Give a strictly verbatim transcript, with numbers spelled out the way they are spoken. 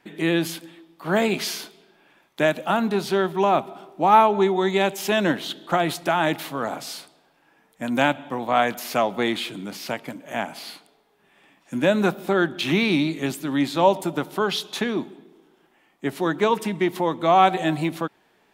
is grace, that undeserved love. While we were yet sinners, Christ died for us. And that provides salvation, the second S. And then the third G is the result of the first two. If we're guilty before God and he forgives,